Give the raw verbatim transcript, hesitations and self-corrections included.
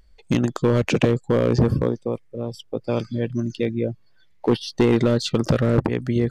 इनको heart attack हुआ, इसे फौरी तौर पर अस्पताल में एडमिट किया गया। कुछ देर इलाज चलता रहा, फिर भी ये